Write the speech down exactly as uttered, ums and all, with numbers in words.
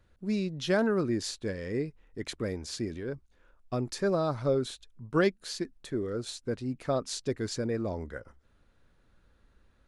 "We generally stay," explained Celia, "until our host breaks it to us that he can't stick us any longer."